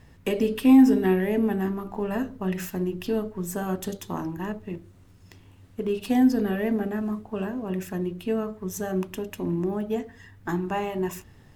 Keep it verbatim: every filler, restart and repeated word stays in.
Eddy Kenzo na Rema Namakula walifanikiwa kuzaa watoto wangapi? Eddy Kenzo na Rema Namakula walifanikiwa kuzaa mtoto mmoja ambaye